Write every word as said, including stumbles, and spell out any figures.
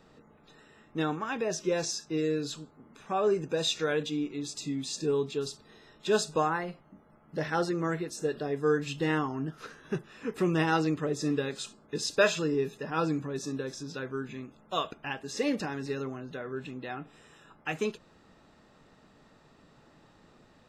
Now, my best guess is probably the best strategy is to still just just buy the housing markets that diverge down from the housing price index, especially if the housing price index is diverging up at the same time as the other one is diverging down. I think